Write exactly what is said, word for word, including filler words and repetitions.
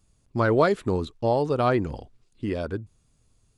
My wife knows all that I know," he added.